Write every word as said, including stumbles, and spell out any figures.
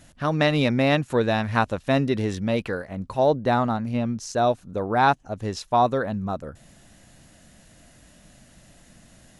How many a man for them hath offended his Maker, and called down on himself the wrath of his father and mother.